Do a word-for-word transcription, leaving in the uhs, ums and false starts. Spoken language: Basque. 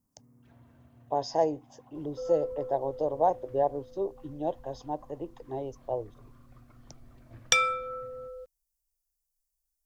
Pasahitz luze eta gotor bat behar duzu inork asmatzerik nahi ez baduzu.